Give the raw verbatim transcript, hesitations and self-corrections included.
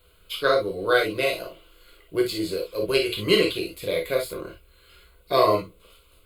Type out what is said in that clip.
struggle right now, which is a, a way to communicate to that customer. Um,